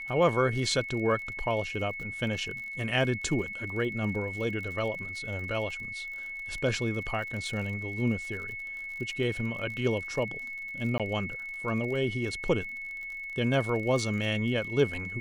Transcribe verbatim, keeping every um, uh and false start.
However, he set to work to polish it up and finish it, and added to it a great number of later developments and embellishments, especially the part concerning the lunar theory, which gave him a deal of trouble, and no wonder, for in the way he has put it, there never was a man yet living who